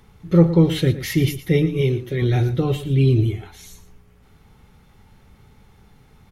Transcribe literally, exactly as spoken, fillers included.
Recíprocos existen entre las dos líneas.